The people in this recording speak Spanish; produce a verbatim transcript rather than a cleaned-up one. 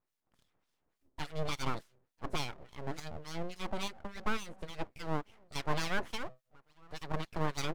unilateral. Entonces, en vez de unilateral como tal, tiene que como la paradoja, la pones como delante